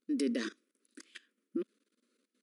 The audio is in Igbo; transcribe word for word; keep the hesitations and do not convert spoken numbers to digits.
ndịda